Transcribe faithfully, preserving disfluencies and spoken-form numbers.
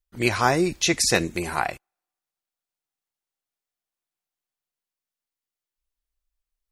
Mihai Csikszentmihalyi